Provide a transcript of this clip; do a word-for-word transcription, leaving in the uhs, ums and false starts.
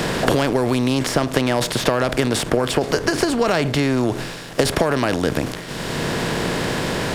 point where we need something else to start up in the sports world. This is what I do as part of my living.